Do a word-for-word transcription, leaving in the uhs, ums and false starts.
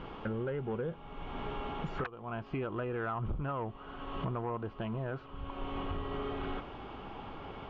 and labeled it so that when I see it later I'll know what in the world this thing is.